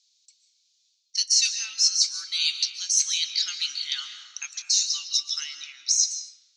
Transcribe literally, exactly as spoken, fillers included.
The two houses were named Leslie and Cunningham after two local pioneers.